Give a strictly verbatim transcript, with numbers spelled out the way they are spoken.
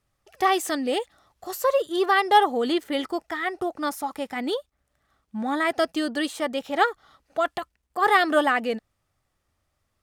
टाइसनले कसरी इभान्डर होलीफिल्डको कान टोक्न सकेका नि? मलाई त त्यो दृश्य देखेर पटक्क राम्रो लागेन।